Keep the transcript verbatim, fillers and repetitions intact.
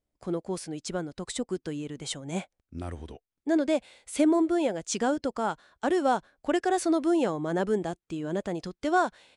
このコースの一番の特色と言えるでしょうね。なるほど。なので専門分野が違うとか、あるいはこれからその分野を学ぶんだっていうあなたにとっては、